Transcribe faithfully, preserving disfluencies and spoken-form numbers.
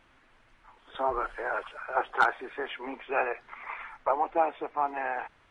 سابقه از, از تأسیسش میگذره و متاسفانه